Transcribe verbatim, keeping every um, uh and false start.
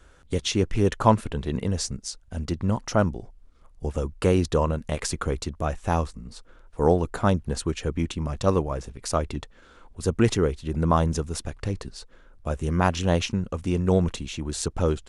Yet she appeared confident in innocence, and did not tremble, although gazed on and execrated by thousands, for all the kindness which her beauty might otherwise have excited was obliterated in the minds of the spectators by the imagination of the enormity she was supposed